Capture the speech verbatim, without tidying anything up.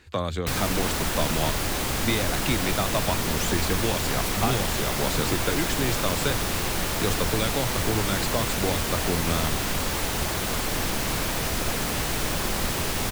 asioista hän muistuttaa mua vieläkin, mitä on tapahtunut siis jo vuosia, vuosia, vuosia sitten. Yksi niistä on se, josta tulee kohta kuluneeksi kaksi vuotta, kun